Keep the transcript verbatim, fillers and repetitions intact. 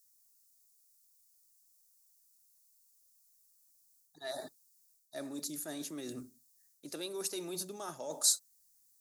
É, é muito diferente mesmo. E também gostei muito do Marrocos.